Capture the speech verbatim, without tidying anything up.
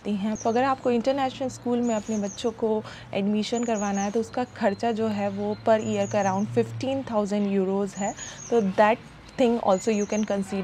हैं। तो अगर आपको इंटरनेशनल स्कूल में अपने बच्चों को एडमिशन करवाना है तो उसका खर्चा जो है वो पर ईयर का अराउंड फिफ्टीन थाउजेंड यूरोज़ है। तो that thing also you can consider.